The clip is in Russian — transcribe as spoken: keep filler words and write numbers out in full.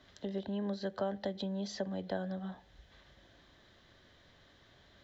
верни музыканта дениса майданова